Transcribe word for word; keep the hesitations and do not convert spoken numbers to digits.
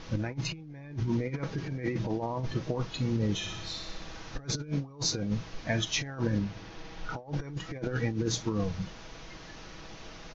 The nineteen men who made up the committee belonged to fourteen nations. President Wilson, as chairman, called them together in this room.